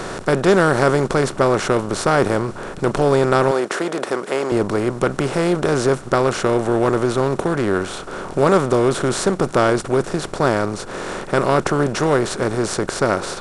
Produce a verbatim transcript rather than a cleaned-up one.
At dinner, having placed Balashov beside him, Napoleon not only treated him amiably, but behaved as if Balashov were one of his own courtiers, one of those who sympathized with his plans and ought to rejoice at his success.